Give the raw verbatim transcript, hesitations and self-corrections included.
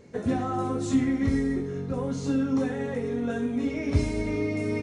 飘去都是为了你。